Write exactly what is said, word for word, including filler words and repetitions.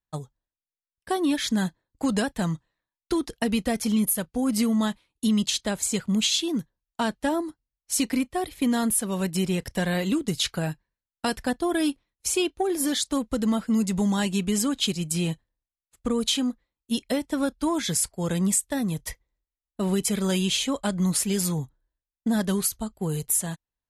Конечно, куда там? Тут обитательница подиума и мечта всех мужчин, а там секретарь финансового директора Людочка, от которой всей пользы, что подмахнуть бумаги без очереди. Впрочем, и этого тоже скоро не станет. Вытерла еще одну слезу. Надо успокоиться.